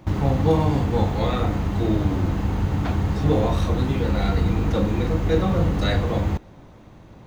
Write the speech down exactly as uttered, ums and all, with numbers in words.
เขาก็บอกว่ากูเขาบอกว่าเขาไม่มีเวลาอะไรอย่างนี้แต่มึงไม่ต้องไม่ต้องไปสนใจเขาหรอก